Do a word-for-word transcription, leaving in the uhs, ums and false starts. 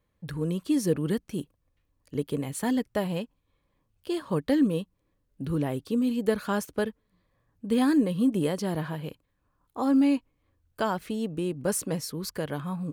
دھونے کی ضرورت تھی لیکن ایسا لگتا ہے کہ ہوٹل میں دھلائی کی میری درخواست پر دھیان نہیں دیا جا رہا ہے اور میں کافی بے بس محسوس کر رہا ہوں۔